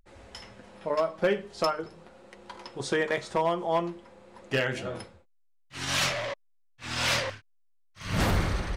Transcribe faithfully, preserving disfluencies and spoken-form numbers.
All right, Pete, so we'll see you next time on Garage Night.